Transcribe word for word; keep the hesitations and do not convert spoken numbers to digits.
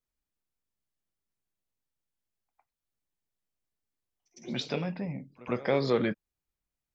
Mas também tem, por acaso, olha,